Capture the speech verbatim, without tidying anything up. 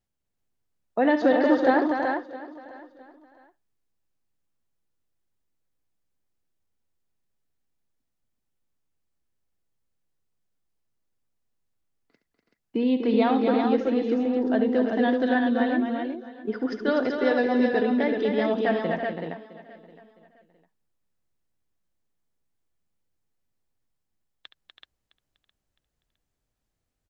Hola, Suel, ¿cómo estás? Sí, te llamo porque yo sé que tú, a ti te gustan harto los animales y justo estoy acá con mi perrita y quería mostrártela.